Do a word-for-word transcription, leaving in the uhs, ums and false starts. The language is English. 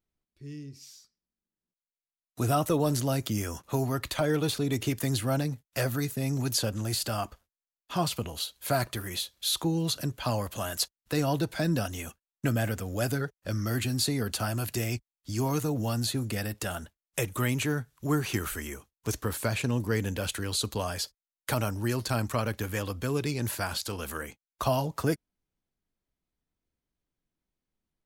Peace. Without the ones like you, who work tirelessly to keep things running, everything would suddenly stop. Hospitals, factories, schools, and power plants, they all depend on you. No matter the weather, emergency, or time of day, you're the ones who get it done. At Grainger, we're here for you with professional-grade industrial supplies. Count on real-time product availability and fast delivery. Call, click.